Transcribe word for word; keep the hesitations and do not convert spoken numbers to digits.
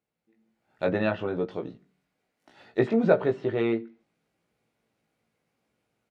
la dernière journée de votre vie? Est-ce que vous apprécierez